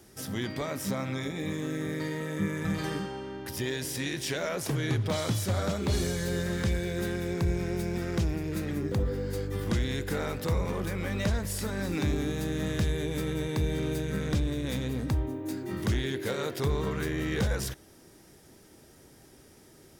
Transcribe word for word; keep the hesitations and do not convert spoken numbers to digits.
Вы, пацаны, где сейчас вы, пацаны? Вы, которым нет цены, вы, которые